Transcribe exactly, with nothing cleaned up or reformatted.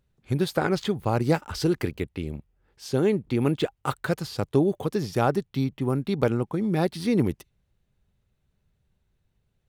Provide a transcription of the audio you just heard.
ہنٛدستانس چھ واریاہ اصل کرکٹ ٹیم۔ سٲنۍ ٹیمن چھ اکھ ہتھ ستوۄہُ کھۄتہٕ زیادٕ ٹی ٹُونٹی بین الاقوٲمی میچ زینِمٕتۍ۔